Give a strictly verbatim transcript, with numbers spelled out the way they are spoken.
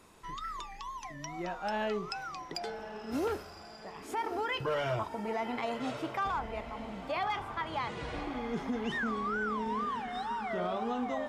Iya, Ay. Hmm, dasar burik. Bruh. Aku bilangin ayahnya Cika loh, biar kamu jewer sekalian. Jangan dong,